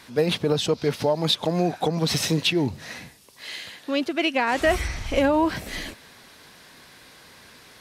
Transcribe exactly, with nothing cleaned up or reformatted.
Parabéns pela sua performance. Como, como você se sentiu? Muito obrigada. Eu